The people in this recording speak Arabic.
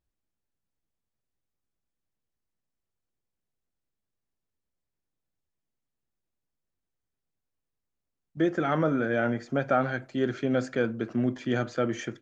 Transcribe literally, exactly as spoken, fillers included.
بيئة العمل يعني سمعت عنها كتير، في ناس كانت بتموت فيها بسبب الشيفت